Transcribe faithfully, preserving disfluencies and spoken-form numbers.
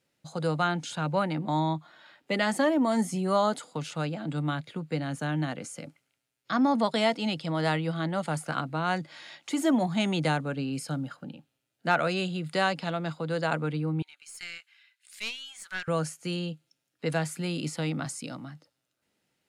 خداوند شبان ما به نظرمان زیاد خوشایند و مطلوب به نظر نرسه. اما واقعیت اینه که ما در یوحنا فصل اول چیز مهمی درباره عیسی میخونیم. در آیه هفده کلام خدا درباره او مینویسه: فیض و راستی به وسیله عیسی مسیح آمد.